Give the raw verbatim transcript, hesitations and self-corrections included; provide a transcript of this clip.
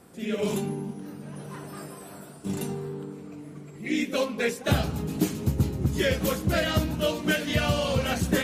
Tío, ¿y dónde está? Llego esperando media hora.